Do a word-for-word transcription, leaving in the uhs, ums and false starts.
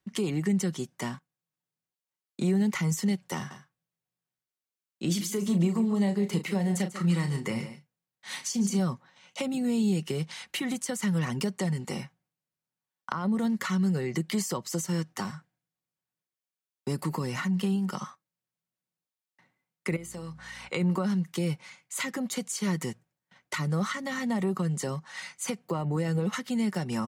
함께 읽은 적이 있다. 이유는 단순했다. 이십 세기 미국 문학을 대표하는 작품이라는데, 심지어 해밍웨이에게 퓰리처상을 안겼다는데 아무런 감흥을 느낄 수 없어서였다. 외국어의 한계인가? 그래서 M과 함께 사금 채취하듯 단어 하나하나를 건져 색과 모양을 확인해가며